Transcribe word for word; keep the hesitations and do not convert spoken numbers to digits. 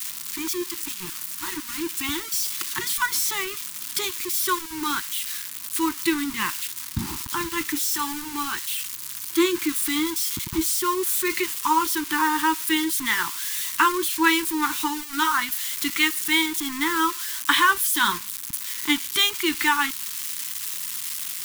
Busy to be here. By the way, Vince, I just want to say thank you so much for doing that. I like you so much. Thank you, Vince. It's so freaking awesome that I have Vince now. I was waiting for my whole life to get Vince, and now I have some. And thank you guys